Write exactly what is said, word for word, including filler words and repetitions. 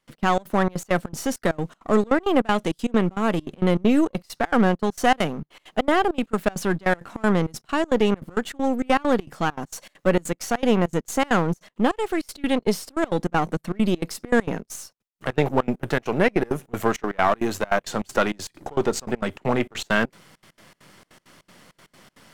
of California, San Francisco are learning about the human body in a new experimental setting. Anatomy professor Derek Harmon is piloting a virtual reality class, but as exciting as it sounds, not every student is thrilled about the three D experience. I think one potential negative with virtual reality is that some studies quote that something like twenty percent